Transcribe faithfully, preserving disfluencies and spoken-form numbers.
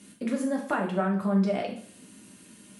It was in the fight around Condé.